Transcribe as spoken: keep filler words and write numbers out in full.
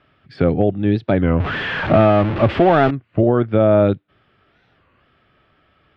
so old news by now. Um, a forum for the